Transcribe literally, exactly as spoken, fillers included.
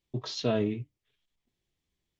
o que sei